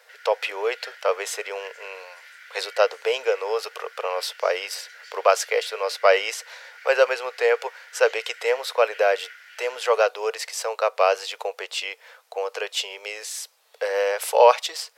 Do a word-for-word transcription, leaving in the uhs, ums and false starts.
top oito, talvez seria um, um resultado bem enganoso para o nosso país, para o basquete do nosso país, mas ao mesmo tempo saber que temos qualidade, temos jogadores que são capazes de competir contra times é, fortes